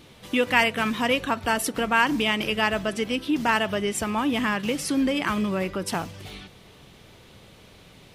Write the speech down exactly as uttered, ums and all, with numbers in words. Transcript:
यो कार्यक्रम हरेक हप्ता शुक्रबार बिहान एघार बजेदेखि बाह्र बजेसम्म यहाँहरूले सुन्दै आउनु भएको छ।